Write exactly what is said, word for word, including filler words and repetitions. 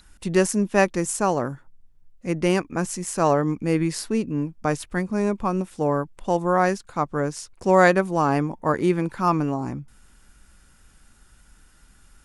To disinfect a cellar. A damp, messy cellar may be sweetened by sprinkling upon the floor pulverized copperas, chloride of lime, or even common lime.